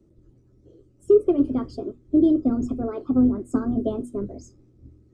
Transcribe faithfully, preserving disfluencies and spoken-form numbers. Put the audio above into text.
Since their introduction, Indian films have relied heavily on song and dance numbers.